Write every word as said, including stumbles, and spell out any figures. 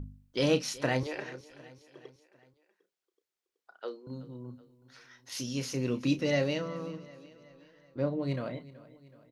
Extraño. Uh, sí, ese grupito era medio medio como que no, ¿eh?